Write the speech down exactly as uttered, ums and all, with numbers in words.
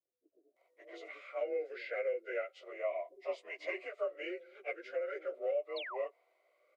Because of how overshadowed they actually are. Trust me, take it from me, I've been trying to make a Raw build work